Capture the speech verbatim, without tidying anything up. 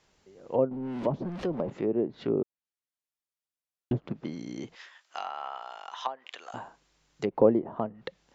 On Vasantham, my favorite show used to be uh Hunt lah. They call it Hunt.